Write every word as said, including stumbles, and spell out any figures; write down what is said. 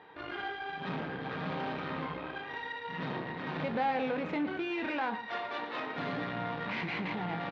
Che bello risentirla.